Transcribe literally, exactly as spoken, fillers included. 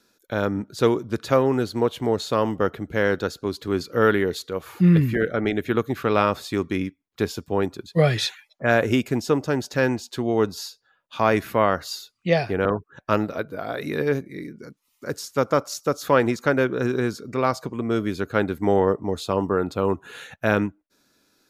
Um, so the tone is much more somber compared, I suppose, to his earlier stuff. Mm. If you're, I mean, if you're looking for laughs, you'll be disappointed. Right. Uh, he can sometimes tend towards high farce. Yeah. You know, and uh, uh, yeah, it's that that's that's fine. He's kind of his the last couple of movies are kind of more more somber in tone. Um,